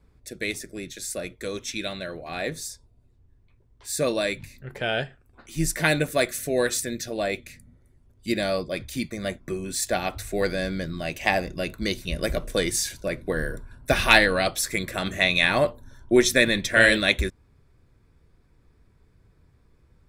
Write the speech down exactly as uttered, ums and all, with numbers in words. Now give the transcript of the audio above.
to basically just like go cheat on their wives. So like, okay, he's kind of like forced into like, you know, like keeping like booze stocked for them and like having like making it like a place like where the higher ups can come hang out, which then in turn like is